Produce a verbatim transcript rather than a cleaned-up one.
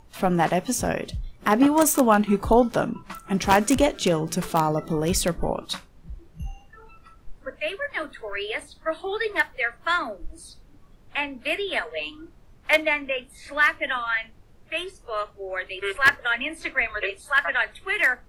from that episode. Abby was the one who called them and tried to get Jill to file a police report. But they were notorious for holding up their phones and videoing, and then they'd slap it on Facebook, or they'd slap it on Instagram, or they'd slap it on Twitter,